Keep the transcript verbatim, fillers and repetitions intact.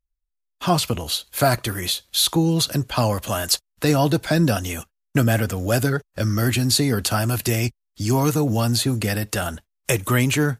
Hospitals, factories, schools, and power plants, they all depend on you. No matter the weather, emergency, or time of day, you're the ones who get it done. At Grainger,